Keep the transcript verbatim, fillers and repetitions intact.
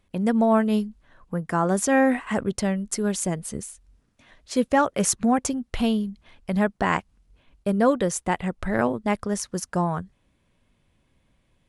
In the morning, when Gulizar had returned to her senses, she felt a smarting pain in her back and noticed that her pearl necklace was gone.